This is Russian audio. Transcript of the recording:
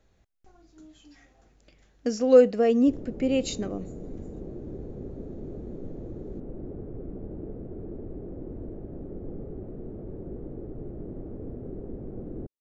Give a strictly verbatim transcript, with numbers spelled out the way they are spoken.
злой двойник поперечного